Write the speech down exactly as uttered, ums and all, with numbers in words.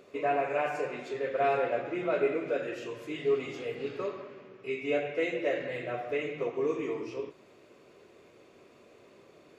mi dà la grazia di celebrare la prima venuta del suo Figlio unigenito e di attenderne l'avvento glorioso.